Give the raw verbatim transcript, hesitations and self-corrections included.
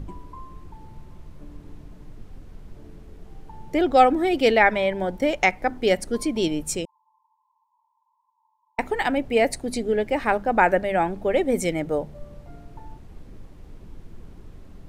তেল গরম হয়ে গেলে আমি এর মধ্যে এক কাপ পেঁয়াজ কুচি দিয়ে দিচ্ছি। এখন আমি পেঁয়াজ কুচিগুলোকে হালকা বাদামি রং করে ভেজে নেব।